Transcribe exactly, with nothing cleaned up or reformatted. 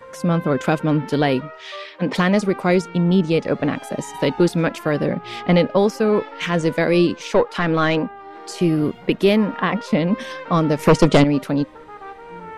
six month or twelve month delay. And Planes requires immediate open access, so it goes much further. And it also has a very short timeline to begin action on the first of January twenty twenty.